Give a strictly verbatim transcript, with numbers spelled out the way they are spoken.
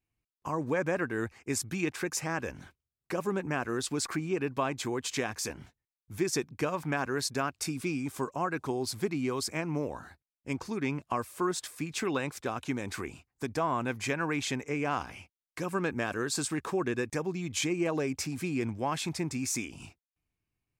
Our web editor is Beatrix Haddon. Government Matters was created by George Jackson. Visit gov matters dot t v for articles, videos, and more, including our first feature-length documentary, The Dawn of Generation A I. Government Matters is recorded at W J L A T V in Washington, D C